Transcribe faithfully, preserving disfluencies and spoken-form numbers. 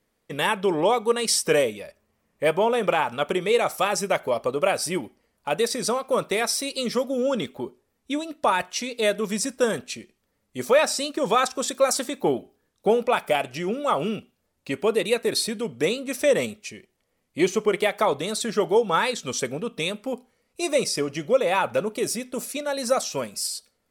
eliminado logo na estreia. É bom lembrar, na primeira fase da Copa do Brasil, a decisão acontece em jogo único e o empate é do visitante. E foi assim que o Vasco se classificou, com um placar de um a um, que poderia ter sido bem diferente. Isso porque a Caldense jogou mais no segundo tempo e venceu de goleada no quesito finalizações.